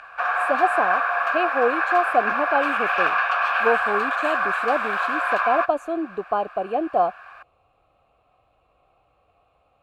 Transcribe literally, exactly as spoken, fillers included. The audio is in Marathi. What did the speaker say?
सहसा हे होळीच्या संध्याकाळी होते व होळीच्या दुसऱ्या दिवशी सकाळपासून दुपारपर्यंत